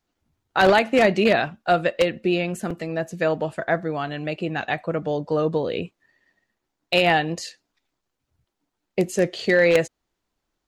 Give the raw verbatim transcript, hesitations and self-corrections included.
I like the idea of it being something that's available for everyone and making that equitable globally. And it's a curious